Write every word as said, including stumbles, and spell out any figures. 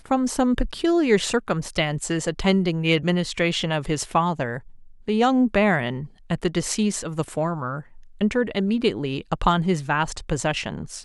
From some peculiar circumstances attending the administration of his father, the young baron, at the decease of the former, entered immediately upon his vast possessions.